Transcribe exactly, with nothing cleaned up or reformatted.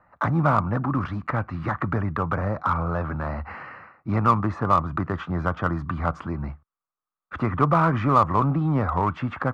Ani vám nebudu říkat, jak byly dobré a levné, jenom by se vám zbytečně začaly zbíhat sliny. V těch dobách žila v Londýně holčička,